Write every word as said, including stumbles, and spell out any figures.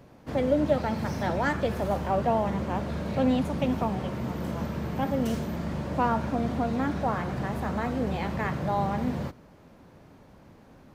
เป็นรุ่นเดียวกันค่ะแต่ว่าติดสำหรับ outdoor นะคะตัวนี้จะเป็นกล่องเหล็กค่ะก็จะมีความคงทนมากกว่านะคะสามารถอยู่ในอากาศร้อน